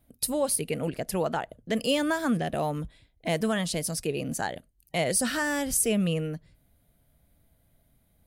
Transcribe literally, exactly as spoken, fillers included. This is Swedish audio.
två stycken olika trådar. Den ena handlade om, eh, då var det en tjej som skrev in så här. Eh, så här ser min